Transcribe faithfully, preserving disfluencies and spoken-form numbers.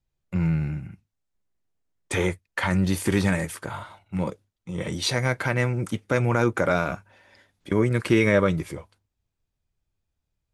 うん。って感じするじゃないですか。もう、いや、医者が金いっぱいもらうから、病院の経営がやばいんですよ。